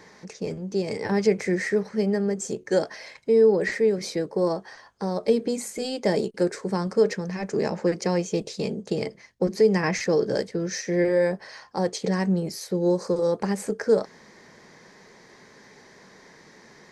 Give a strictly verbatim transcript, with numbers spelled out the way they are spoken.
甜点，而且只是会那么几个，因为我是有学过呃 A B C 的一个厨房课程，它主要会教一些甜点。我最拿手的就是呃提拉米苏和巴斯克。